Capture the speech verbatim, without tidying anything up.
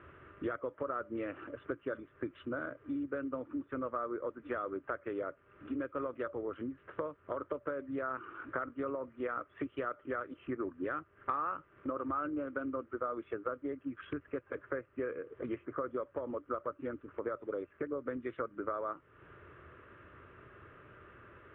jako poradnie specjalistyczne i będą funkcjonowały oddziały takie jak ginekologia, położnictwo, ortopedia, kardiologia, psychiatria i chirurgia, a normalnie będą odbywały się zabiegi. Wszystkie te kwestie, jeśli chodzi o pomoc dla pacjentów powiatu grajskiego, będzie się odbywała